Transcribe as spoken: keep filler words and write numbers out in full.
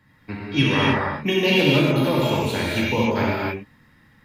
อิหร่านหนึ่งในจำนวนผู้ต้องสงสัยที่พัวพัน